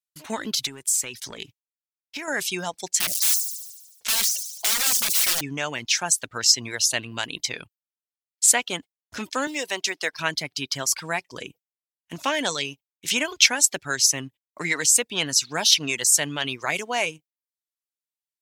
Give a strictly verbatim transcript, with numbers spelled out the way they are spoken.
It's important to do it safely. Here are a few helpful tips. First, always make sure you know and trust the person you are sending money to. Second, confirm you have entered their contact details correctly. And finally, if you don't trust the person or your recipient is rushing you to send money right away,